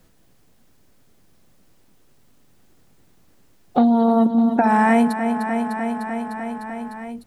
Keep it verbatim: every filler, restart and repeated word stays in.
哦，明白。